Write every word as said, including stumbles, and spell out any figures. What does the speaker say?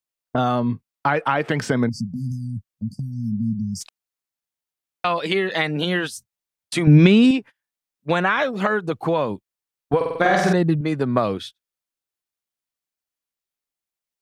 Um, I, I think Simmons. Oh, here and here's to me, when I heard the quote, what fascinated me the most